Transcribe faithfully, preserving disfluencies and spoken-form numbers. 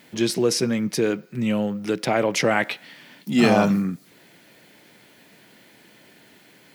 just listening to, you know, the title track. Yeah. Um,